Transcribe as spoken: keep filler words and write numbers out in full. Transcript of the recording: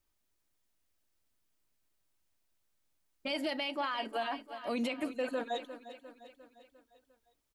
Bez bebek vardı. Oyuncak kız bez bebek.